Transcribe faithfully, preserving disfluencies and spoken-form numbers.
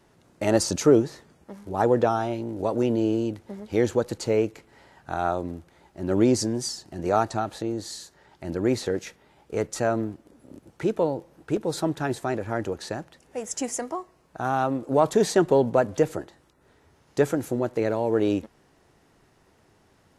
and it's the truth, mm-hmm. why we're dying, what we need, mm-hmm. here's what to take, um, and the reasons, and the autopsies, and the research, it, um, people, people sometimes find it hard to accept. Wait, it's too simple? Um, well, too simple, but different. Different from what they had already